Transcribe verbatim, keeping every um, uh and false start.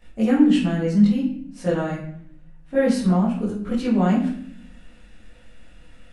"A youngish man, isn't he?" said I. "Very smart, with a pretty wife?"